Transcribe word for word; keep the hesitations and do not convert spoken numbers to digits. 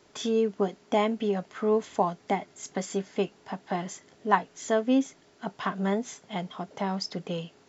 T would then be approved for that specific purpose, like serviced apartments and hotels today.